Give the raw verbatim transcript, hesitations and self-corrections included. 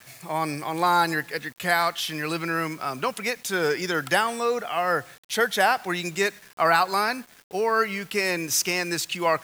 on online, you're at your couch in your living room, um, don't forget to either download our church app where you can get our outline, or you can scan this Q R